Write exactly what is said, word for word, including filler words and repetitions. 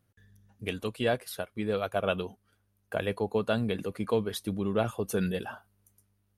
Geltokiak sarbide bakarra du, kale kokotan geltokiko bestibulura jotzen dela.